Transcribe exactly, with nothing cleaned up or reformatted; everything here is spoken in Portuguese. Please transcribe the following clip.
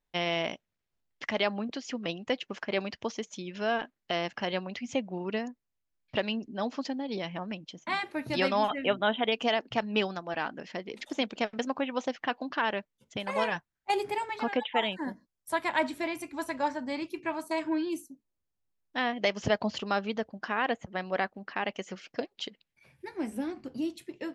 é, ficaria muito ciumenta, tipo, ficaria muito possessiva, é, ficaria muito insegura. Pra mim, não funcionaria, realmente, assim. É, porque E eu daí não, você. eu não acharia que era que é meu namorado. Eu acharia, tipo assim, porque é a mesma coisa de você ficar com um cara sem namorar. É literalmente a Qual que é a mesma diferença? coisa. Só que a diferença é que você gosta dele e que pra você é ruim isso. É, daí você vai construir uma vida com o cara, você vai morar com um cara que é seu ficante? Não, exato. E aí, tipo, eu,